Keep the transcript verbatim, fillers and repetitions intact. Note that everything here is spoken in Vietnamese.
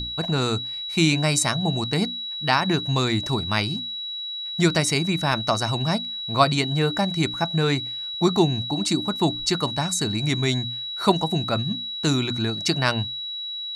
bất ngờ khi ngay sáng mùng một Tết đã được mời thổi máy. Nhiều tài xế vi phạm tỏ ra hống hách, gọi điện nhờ can thiệp khắp nơi, cuối cùng cũng chịu khuất phục trước công tác xử lý nghiêm minh, không có vùng cấm từ lực lượng chức năng.